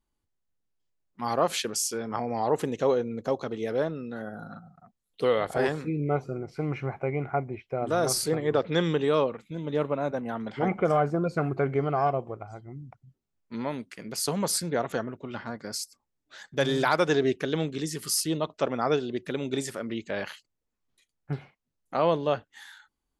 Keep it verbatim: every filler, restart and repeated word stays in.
ما اعرفش، بس ما هو معروف ان كو... ان كوكب اليابان آه، طلع، او فاهم. الصين مثلا، الصين مش محتاجين حد يشتغل لا الصين ايه ده، مثلا. اتنين مليار، اتنين مليار بني ادم يا عم الحاج. ممكن لو عايزين مثلا مترجمين عرب ولا حاجة ممكن. ممكن، بس هم الصين بيعرفوا يعملوا كل حاجه يا اسطى. ده مم. العدد اللي بيتكلموا انجليزي في الصين اكتر من عدد اللي بيتكلموا انجليزي في امريكا يا اخي. اه والله.